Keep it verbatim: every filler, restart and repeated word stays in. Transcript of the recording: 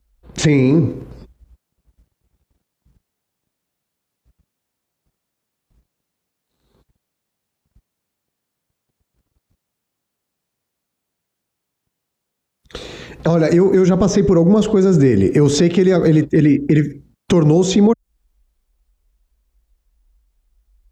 Sim. Olha, eu, eu já passei por algumas coisas dele. Eu sei que ele, ele, ele, ele tornou-se